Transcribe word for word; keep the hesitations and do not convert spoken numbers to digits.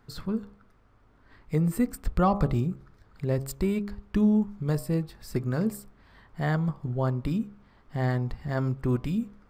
useful. In sixth property, let's take two message signals M one T and M two T